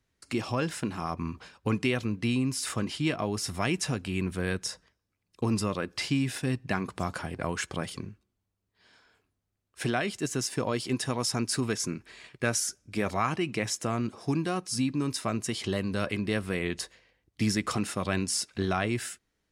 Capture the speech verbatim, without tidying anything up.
geholfen haben und deren Dienst von hier aus weitergehen wird, unsere tiefe Dankbarkeit aussprechen. Vielleicht ist es für euch interessant zu wissen, dass gerade gestern hundertsiebenundzwanzig Länder in der Welt diese Konferenz live